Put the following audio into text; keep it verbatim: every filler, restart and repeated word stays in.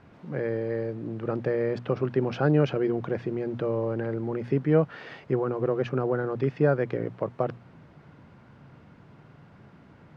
Eh, durante estos últimos años ha habido un crecimiento en el municipio y bueno, creo que es una buena noticia de que por parte